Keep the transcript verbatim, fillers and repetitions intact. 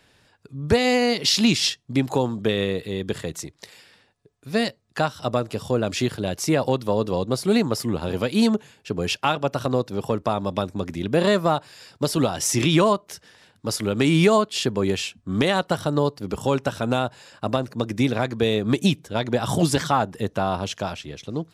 בשליש במקום בחצי. וכך הבנק יכול להמשיך להציע עוד ועוד ועוד מסלולים, מסלול הרבעים, שבו יש ארבע תחנות וכל פעם הבנק מגדיל ברבע, מסלול העשיריות, מסלול המאיות, שבו יש מאה תחנות, ובכל תחנה הבנק מגדיל רק במאית, רק באחוז אחד את ההשקעה שיש לנו.